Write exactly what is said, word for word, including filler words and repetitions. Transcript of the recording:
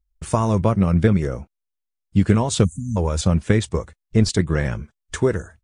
follow button on Vimeo. You can also follow us on Facebook, Instagram, Twitter,